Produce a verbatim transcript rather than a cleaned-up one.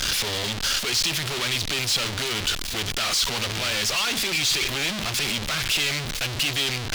form, but it's difficult when he's been so good with that squad of players. I think you stick with him. I think you back him and give him